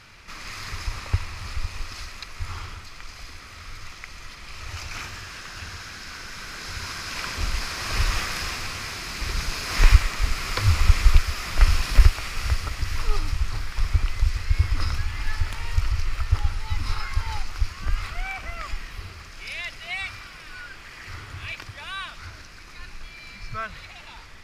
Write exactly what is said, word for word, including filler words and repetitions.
Man.